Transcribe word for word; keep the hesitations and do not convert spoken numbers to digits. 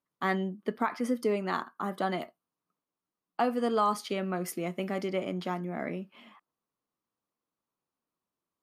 And the practice of doing that, I've done it over the last year mostly. I think I did it in January.